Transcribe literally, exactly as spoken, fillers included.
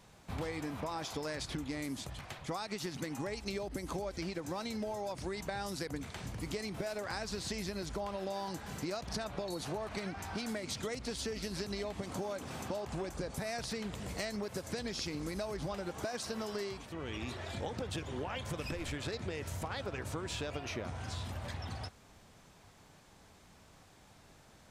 Wade and Bosch the last two games. Dragic has been great in the open court. The Heat are running more off rebounds. They've been getting better as the season has gone along. The up-tempo is working. He makes great decisions in the open court, both with the passing and with the finishing. We know he's one of the best in the league. Three opens it wide for the Pacers. They've made five of their first seven shots.